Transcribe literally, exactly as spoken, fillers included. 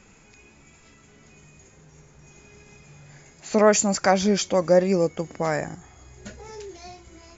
срочно скажи что горилла тупая